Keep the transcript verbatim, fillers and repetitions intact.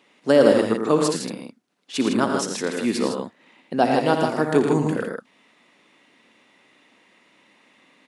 Layla had proposed to me. She would not listen to refusal, and I had not the heart to wound her.